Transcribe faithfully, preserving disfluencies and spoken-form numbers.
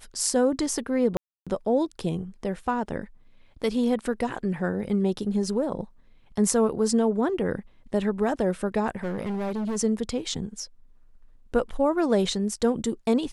so disagreeable to the old king, their father, that he had forgotten her in making his will, and so it was no wonder that her brother forgot her in writing his invitations. But poor relations don't do anything